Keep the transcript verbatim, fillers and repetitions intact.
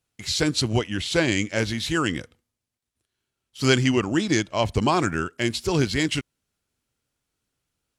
sense of what you're saying as he's hearing it. So then he would read it off the monitor, and still his answer